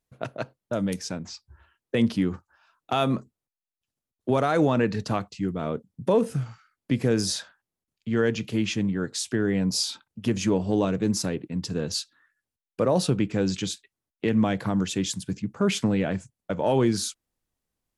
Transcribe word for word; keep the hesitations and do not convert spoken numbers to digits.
That makes sense. Thank you. Um, what I wanted to talk to you about, both because your education, your experience gives you a whole lot of insight into this, but also because just in my conversations with you personally, I've I've always